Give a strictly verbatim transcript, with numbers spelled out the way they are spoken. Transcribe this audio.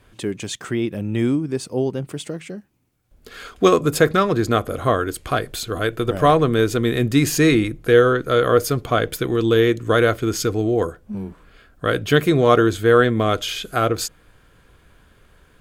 to just create anew this old infrastructure? Well, the technology is not that hard. It's pipes, right? The, the right. problem is, I mean, in D C, there are some pipes that were laid right after the Civil War, Ooh. right? Drinking water is very much out of